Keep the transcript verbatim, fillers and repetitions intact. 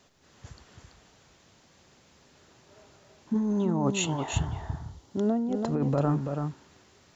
не очень, но нет выбора.